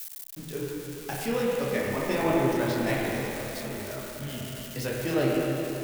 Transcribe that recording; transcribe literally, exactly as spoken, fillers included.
I feel like, okay, one thing I want to address negatively about this video is I feel like